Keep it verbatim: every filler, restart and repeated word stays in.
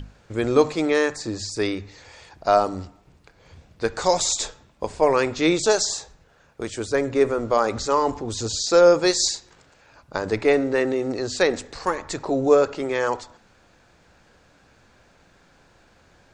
we've been looking at is the um, the cost of following Jesus, which was then given by examples of service, and again then in, in a sense practical working out